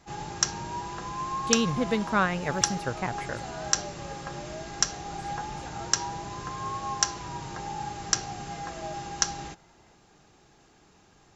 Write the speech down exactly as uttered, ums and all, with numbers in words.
Jade had been crying ever since her capture.